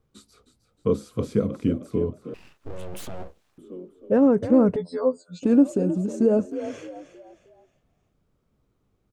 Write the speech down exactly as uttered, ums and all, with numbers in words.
was, was hier abgeht. So. Ja, klar, denke ich auch. Ich verstehe das ja. Also, das ist ja